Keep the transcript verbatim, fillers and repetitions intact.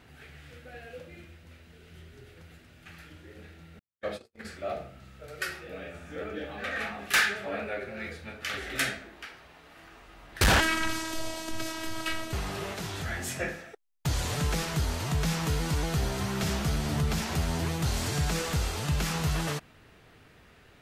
Glaubst du, das ist klar? Freunde, da kann nichts mehr passieren. Scheiße.